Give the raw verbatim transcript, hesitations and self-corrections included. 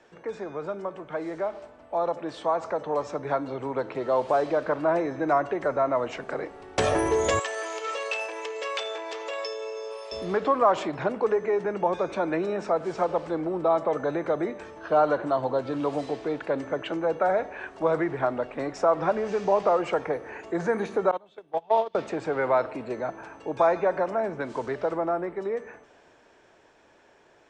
कैसे वजन मत उठाइएगा और अपने स्वास्थ्य का थोड़ा सा ध्यान जरूर रखिएगा। उपाय क्या करना है, इस दिन आटे का दान अवश्य करें। मिथुन राशि, धन को लेकर दिन बहुत अच्छा नहीं है, साथ ही साथ अपने मुंह, दांत और गले का भी ख्याल रखना होगा। जिन लोगों को पेट का इन्फेक्शन रहता है वह भी ध्यान रखें। एक सावधानी इस दिन बहुत आवश्यक है। इस दिन रिश्तेदारों से बहुत अच्छे से व्यवहार कीजिएगा। उपाय क्या करना है, इस दिन को बेहतर बनाने के लिए